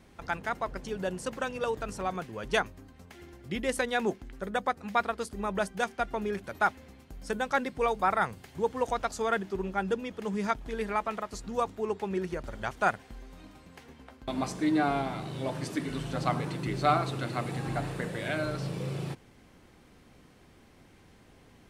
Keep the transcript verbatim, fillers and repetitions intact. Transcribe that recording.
akan kapal kecil dan seberangi lautan selama dua jam. Di Desa Nyamuk, terdapat empat ratus lima belas daftar pemilih tetap. Sedangkan di Pulau Parang, dua puluh kotak suara diturunkan demi penuhi hak pilih delapan ratus dua puluh pemilih yang terdaftar. Mestinya logistik itu sudah sampai di desa, sudah sampai di tingkat P P S.